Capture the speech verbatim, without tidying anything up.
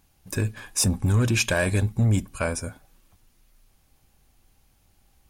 Sind nur die steigenden Mietpreise.